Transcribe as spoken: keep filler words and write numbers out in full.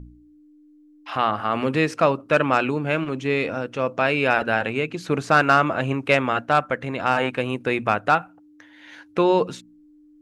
हाँ हाँ, मुझे इसका उत्तर मालूम है। मुझे अ, चौपाई याद आ रही है कि सुरसा नाम अहिन कै माता, पठिन आई कहीं तो ही बाता। तो